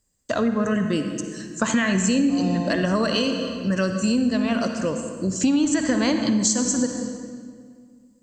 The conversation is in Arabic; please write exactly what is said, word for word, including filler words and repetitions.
قوي بره البيت. فاحنا عايزين ان نبقى اللي هو ايه، مراضيين جميع الاطراف. وفي ميزه كمان ان الشمس